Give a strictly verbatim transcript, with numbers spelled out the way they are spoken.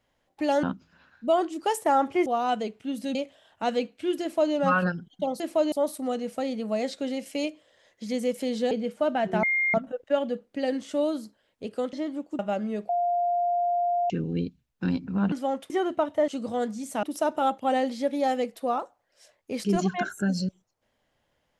Plein. Ah, Bon, du coup, c'est un plaisir avec plus de avec plus de fois de ma vie. voilà. Dans ces fois de sens où moi, des fois, il y a des voyages que j'ai faits, je les ai fait jeune. Et des fois, bah, t'as Oui, un peu peur de plein de choses. Et quand j'ai du coup, ça va mieux. Quoi. que oui, oui, voilà. Devant tout dire de partage, tu grandis, ça, tout ça par rapport à l'Algérie avec toi. Et je te Plaisir remercie. partagé.